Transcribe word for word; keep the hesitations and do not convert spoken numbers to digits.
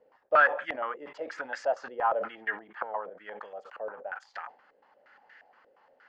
But, you know, it takes the necessity out of needing to repower the vehicle as part of that stop.